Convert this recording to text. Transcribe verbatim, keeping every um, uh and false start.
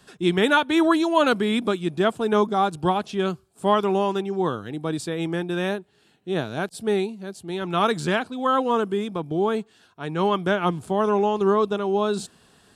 You may not be where you want to be, but you definitely know God's brought you farther along than you were. Anybody say amen to that? Yeah, that's me. That's me. I'm not exactly where I want to be, but boy, I know I'm be- I'm farther along the road than I was